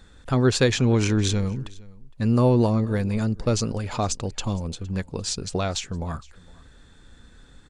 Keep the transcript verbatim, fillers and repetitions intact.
Conversation was resumed, and no longer in the unpleasantly hostile tones of Nicholas's last remark.